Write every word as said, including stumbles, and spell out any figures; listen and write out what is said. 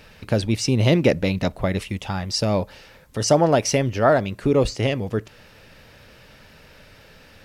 because we've seen him get banged up quite a few times. So for someone like Sam Girard, I mean, kudos to him. Over